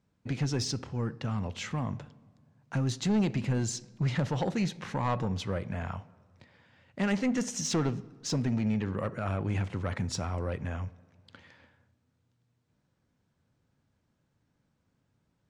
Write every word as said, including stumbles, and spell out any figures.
because I support Donald Trump. I was doing it because we have all these problems right now. And I think that's sort of something we need to, uh, we have to reconcile right now.